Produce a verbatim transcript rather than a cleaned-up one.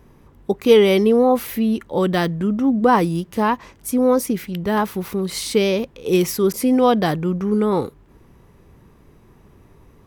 Òkè rẹ̀ ni wọ́n fi ọ̀dà dúdú gbá yíká tí wọ́n sì fi dà funfun ṣe èso sínú ọ̀dà dúdú náà.